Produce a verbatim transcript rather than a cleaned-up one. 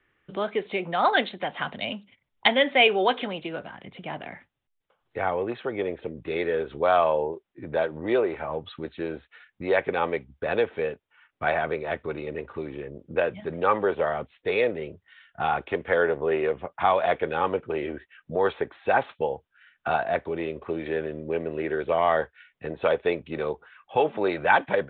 the book is to acknowledge that that's happening and then say, well, what can we do about it together? Yeah, well, at least we're getting some data as well that really helps, which is the economic benefit by having equity and inclusion, that yeah. the numbers are outstanding uh, comparatively of how economically more successful uh, equity, inclusion, and women leaders are. And so I think, you know, hopefully that type